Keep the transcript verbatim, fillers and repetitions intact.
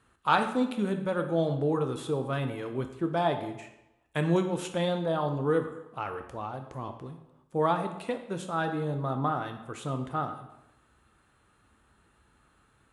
I think you had better go on board of the Sylvania with your baggage, and we will stand down the river, I replied promptly, for I had kept this idea in my mind for some time.